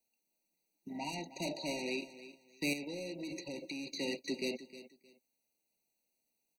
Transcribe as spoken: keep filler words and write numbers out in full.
Martha Curry favored with her teacher to get